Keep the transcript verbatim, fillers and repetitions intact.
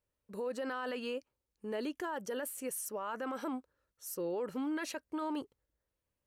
भोजनालये नलिकाजलस्य स्वादमहं सोढुं न शक्नोमि।